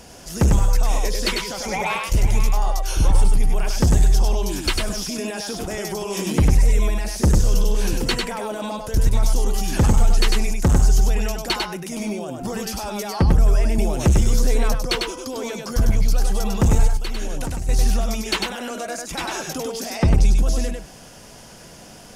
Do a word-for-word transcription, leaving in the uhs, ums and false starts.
Leave my cup. It's shit get shot so I can't give up. Some people that shit nigga told on me. Them cheating that shit play a role on me. Niggas hating man that shit is so low to me. Nigga got one of them up there take my soda key. I'm hundreds in these thoughts just waiting on God to give me one. Bro they try me out, I'll know anyone. You say not broke, go in your grip, you flex with money. That shit love me, and I know that it's cap. Don't you energy pushing it.